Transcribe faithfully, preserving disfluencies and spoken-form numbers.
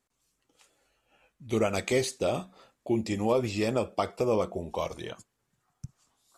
Durant aquesta, continua vigent el Pacte de la Concòrdia.